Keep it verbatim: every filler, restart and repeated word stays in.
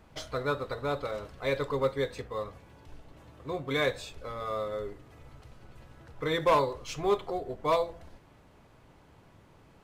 тогда-то, тогда-то, а я такой в ответ, типа, ну, блядь, э, проебал шмотку, упал,